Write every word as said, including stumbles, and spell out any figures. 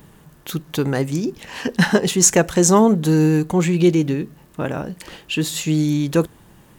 toute ma vie, jusqu'à présent, de conjuguer les deux. Voilà. Je suis docteur